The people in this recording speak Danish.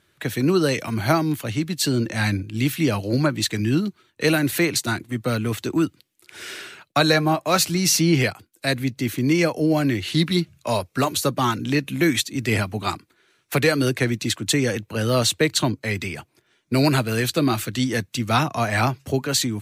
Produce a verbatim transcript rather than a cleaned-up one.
kan finde ud af, om hørmen fra hippietiden er en livlig aroma, vi skal nyde, eller en fælstank, vi bør lufte ud. Og lad mig også lige sige her, at vi definerer ordene hippie og blomsterbarn lidt løst i det her program. For dermed kan vi diskutere et bredere spektrum af idéer. Nogen har været efter mig, fordi at de var og er progressive